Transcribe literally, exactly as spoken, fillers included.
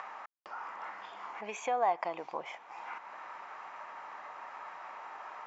веселая ка любовь.